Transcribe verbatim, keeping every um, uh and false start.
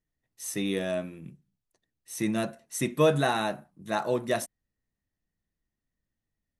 C'est euh, c'est notre c'est pas de la de la haute gastronomie.